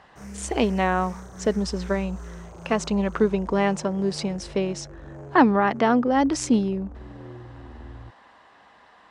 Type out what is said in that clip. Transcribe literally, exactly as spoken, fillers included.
"Say now," said Missus Vrain, casting an approving glance on Lucien's face, "I'm right down glad to see you."